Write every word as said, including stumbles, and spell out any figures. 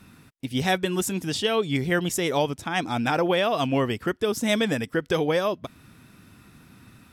If you have been listening to the show, you hear me say it all the time. I'm not a whale. I'm more of a crypto salmon than a crypto whale.